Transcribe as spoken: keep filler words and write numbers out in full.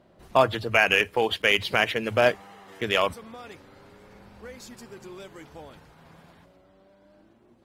Oh, just about a full speed smash in the back. Get the old. Race you to the delivery point.